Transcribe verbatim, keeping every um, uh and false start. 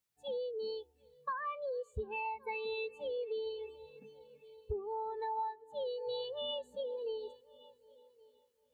记你，把你写在日记里，不能忘记你心里。